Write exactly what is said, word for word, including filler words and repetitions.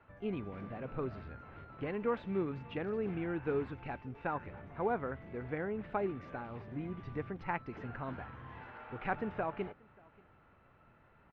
anyone that opposes him. Ganondorf's moves generally mirror those of Captain Falcon. However, their varying fighting styles lead to different tactics in combat. Where Captain Falcon